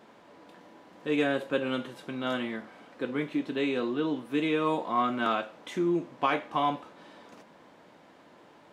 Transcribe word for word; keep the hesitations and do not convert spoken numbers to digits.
Hey guys, Pet Nut twenty-nine here. Gonna bring to you today a little video on uh, two bike pump